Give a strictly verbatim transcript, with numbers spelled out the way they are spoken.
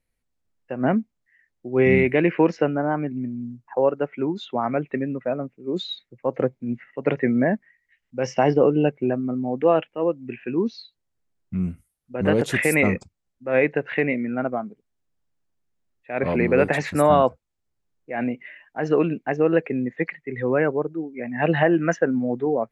تمام. امم. وجالي فرصة إن أنا أعمل من الحوار ده فلوس، وعملت منه فعلا فلوس في فترة في فترة ما. بس عايز أقول لك لما الموضوع ارتبط بالفلوس امم. ما بدأت بقتش أتخنق. تستمتع. بقيت أتخنق من اللي أنا بعمله. مش عارف اه، ليه، ما بدأت بقتش أحس إن هو تستمتع. يعني. عايز أقول عايز أقول لك إن فكرة الهواية برضو، يعني هل هل مثلا الموضوع